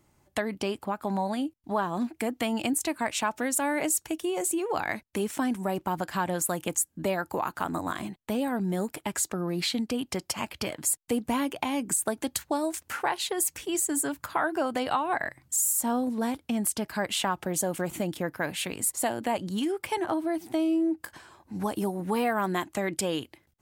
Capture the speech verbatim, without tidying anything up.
Third date guacamole? Well, good thing Instacart shoppers are as picky as you are. They find ripe avocados like it's their guac on the line. They are milk expiration date detectives. They bag eggs like the twelve precious pieces of cargo they are. So let Instacart shoppers overthink your groceries so that you can overthink what you'll wear on that third date.